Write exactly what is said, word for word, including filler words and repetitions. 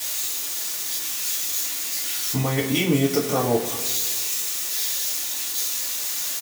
Мое имя это пророк.